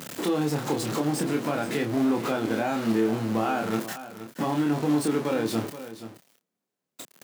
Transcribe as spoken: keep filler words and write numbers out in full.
todas esas cosas. ¿Cómo se prepara? ¿Qué es un local grande, un bar? Más o menos, ¿cómo se prepara eso?